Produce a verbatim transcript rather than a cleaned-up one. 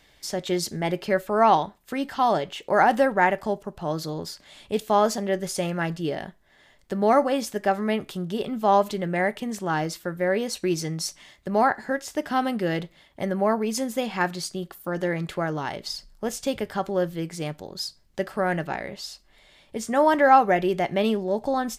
such as Medicare for all, free college, or other radical proposals, it falls under the same idea. The more ways the government can get involved in Americans' lives for various reasons, the more it hurts the common good, and the more reasons they have to sneak further into our lives. Let's take a couple of examples. The coronavirus. It's no wonder already that many local and